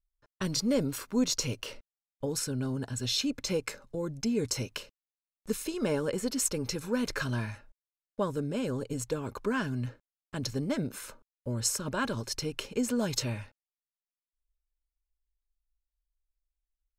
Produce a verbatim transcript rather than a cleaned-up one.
and nymph wood tick, also known as a sheep tick or deer tick. The female is a distinctive red colour, while the male is dark brown, and the nymph, or subadult tick, is lighter.